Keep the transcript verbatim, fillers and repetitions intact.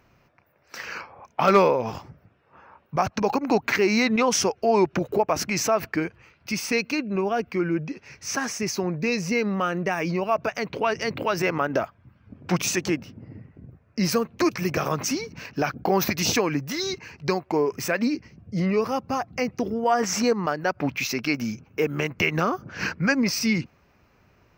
Alors, comme qu'on crée pourquoi? Parce qu'ils savent que Tshisekedi n'aura que le... Ça, c'est son deuxième mandat. Il n'y aura pas un, trois, un troisième mandat pour Tshisekedi. Ils ont toutes les garanties. La Constitution le dit. Donc, euh, ça dit, il n'y aura pas un troisième mandat pour Tshisekedi. Et maintenant, même si